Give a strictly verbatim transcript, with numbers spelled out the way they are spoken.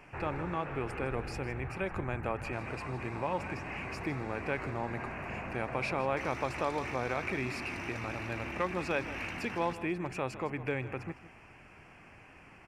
Tā nu atbilst Eiropas Savienības rekomendācijām, kas mudina valstis stimulēt ekonomiku. Tajā pašā laikā pastāvot vairāki riski, piemēram, nevar prognozēt, cik valstī izmaksās covid deviņpadsmit.